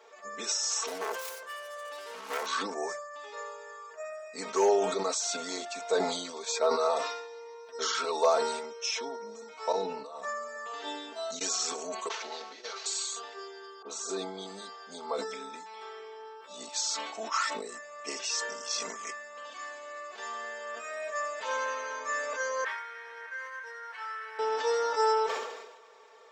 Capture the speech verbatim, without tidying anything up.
без слов, но живой. И долго на свете томилась она, желанием чудным полна, и звуков небес заменить не могли ей скучные песни земли.